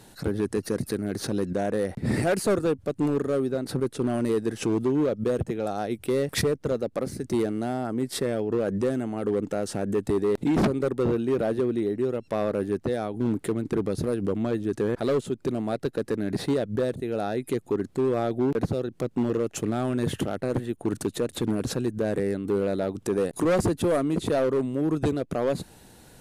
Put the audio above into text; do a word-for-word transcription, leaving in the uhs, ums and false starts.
ಅದರ ಜೊತೆ ಚರ್ಚೆ ನಡೆಸಲಿದ್ದಾರೆ. ಎರಡ್ ಸಾವಿರದ ಇಪ್ಪತ್ತ್ ಮೂರರ ವಿಧಾನಸಭೆ ಚುನಾವಣೆ ಎದುರಿಸುವುದು, ಅಭ್ಯರ್ಥಿಗಳ ಆಯ್ಕೆ, ಕ್ಷೇತ್ರದ ಪರಿಸ್ಥಿತಿಯನ್ನ ಅಮಿತ್ ಶಾ ಅವರು ಅಧ್ಯಯನ ಮಾಡುವಂತಹ ಸಾಧ್ಯತೆ ಇದೆ. ಈ ಸಂದರ್ಭದಲ್ಲಿ ರಾಜವಲಿ ಯಡಿಯೂರಪ್ಪ ಅವರ ಜೊತೆ ಹಾಗೂ ಮುಖ್ಯಮಂತ್ರಿ ಬಸವರಾಜ ಬೊಮ್ಮಾಯಿ ಜೊತೆ ಹಲವು ಸುತ್ತಿನ ಮಾತುಕತೆ ನಡೆಸಿ ಅಭ್ಯರ್ಥಿಗಳ ಆಯ್ಕೆ ಕುರಿತು ಹಾಗೂ ಎರಡ್ ಸಾವಿರದ ಇಪ್ಪತ್ತ್ ಮೂರರ ಚುನಾವಣೆ ಸ್ಟ್ರಾಟಜಿ ಕುರಿತು ಚರ್ಚೆ ನಡೆಸಲಿದ್ದಾರೆ ಎಂದು ಹೇಳಲಾಗುತ್ತಿದೆ. ಗೃಹ ಸಚಿವ ಅಮಿತ್ ಶಾ ಅವರು ಮೂರು ದಿನ ಪ್ರವಾಸ